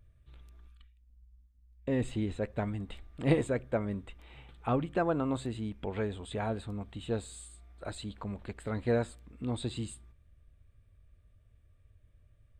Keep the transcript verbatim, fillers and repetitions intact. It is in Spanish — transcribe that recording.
Eh, sí, exactamente, exactamente. Ahorita, bueno, no sé si por redes sociales o noticias así como que extranjeras, no sé si